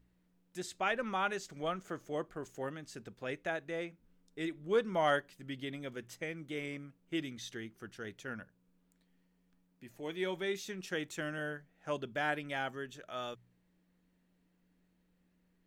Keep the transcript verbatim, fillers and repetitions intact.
Despite a modest one for four performance at the plate that day, it would mark the beginning of a ten-game hitting streak for Trea Turner. Before the ovation, Trea Turner held a batting average of